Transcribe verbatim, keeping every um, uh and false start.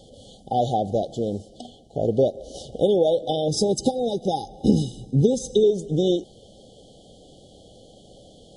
I have that dream quite a bit. Anyway, uh, so it's kind of like that. This is the